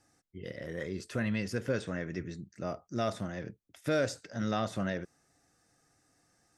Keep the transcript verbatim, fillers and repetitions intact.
Yeah, that is twenty minutes. The first one I ever did was like last one I ever, first and last one I ever